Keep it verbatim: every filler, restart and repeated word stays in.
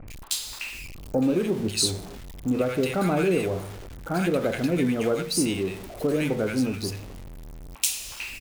omuri bugusu nibateeka amareewa kandi bagatamu ebinyobwa bisiire kukora emboga z'omuze.